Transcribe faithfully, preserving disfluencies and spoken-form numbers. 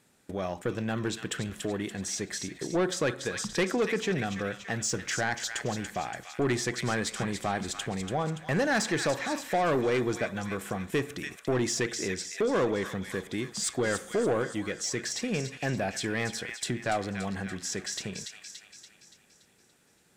well for the numbers between forty and sixty. It works like this. Take a look at your number and subtract twenty-five. forty-six minus twenty-five is twenty-one. And then ask yourself, how far away was that number from fifty? forty-six is four away from fifty. Square four, you get sixteen, and that's your answer, two thousand one hundred sixteen.